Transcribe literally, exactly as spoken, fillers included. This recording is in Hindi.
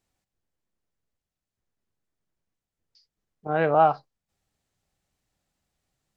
अरे वाह।